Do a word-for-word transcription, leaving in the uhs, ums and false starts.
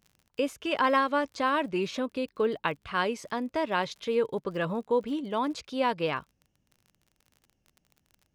इसके अलावा चार देशों के कुल अट्ठाईस अंतर्राष्ट्रीय उपग्रहों को भी लॉन्च किया गया।